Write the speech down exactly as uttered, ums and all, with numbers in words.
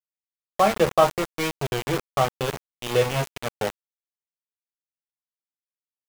Find the fastest way to the Ritz-Carlton, Millenia, Singapore.